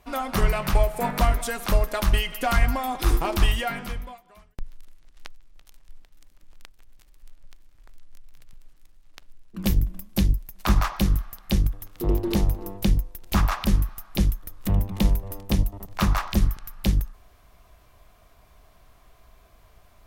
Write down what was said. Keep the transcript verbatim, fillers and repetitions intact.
No girl a buff up her chest about a big timer. And behind the back.